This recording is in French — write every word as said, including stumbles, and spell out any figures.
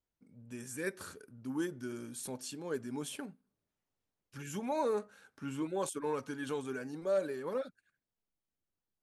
Des êtres doués de sentiments et d'émotions. Plus ou moins, hein. Plus ou moins selon l'intelligence de l'animal et voilà.